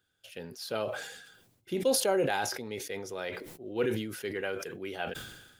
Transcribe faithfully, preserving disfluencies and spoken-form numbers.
So people started asking me things like, what have you figured out that we haven't